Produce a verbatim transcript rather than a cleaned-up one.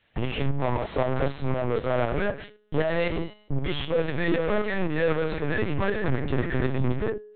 Masallar sınavı zararlı. Yani bir şöyle bir yaparken diğer başkaları ihmal etmek gerekiyor dediğim gibi.